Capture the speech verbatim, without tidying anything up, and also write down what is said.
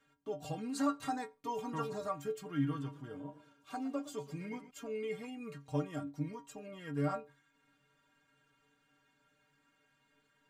또 검사 탄핵도 헌정사상 최초로 이루어졌고요. 한덕수 국무총리 해임 건의안, 국무총리에 대한